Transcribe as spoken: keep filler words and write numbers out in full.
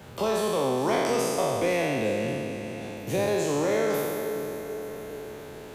Plays with a reckless abandon that is rare